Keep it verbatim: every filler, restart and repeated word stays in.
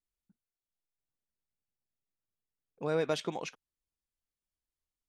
Ouais, ouais, bah je commence.